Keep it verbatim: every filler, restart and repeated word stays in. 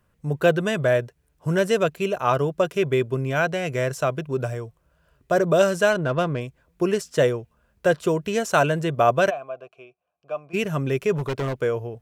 मुक़दमे बैदि हुन जे वकील आरोप खे बेबुनियाद ऐं ग़ैरु साबित ॿुधायो, पर ॿ हज़ार नव में पुलिस चयो त चोटीह सालनि जे बाबर अहमद खे गंभीर हमले खे भुगतणो पियो हो।